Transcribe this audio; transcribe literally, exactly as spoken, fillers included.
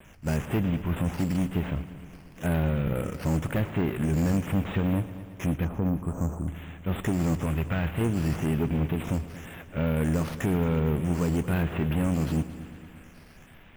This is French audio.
Bah, c'est de l'hyposensibilité, ça. Euh, enfin, en tout cas, c'est le même fonctionnement qu'une personne hyposensible. Lorsque vous n'entendez pas assez, vous essayez d'augmenter le son. Euh, lorsque euh, vous voyez pas assez bien dans une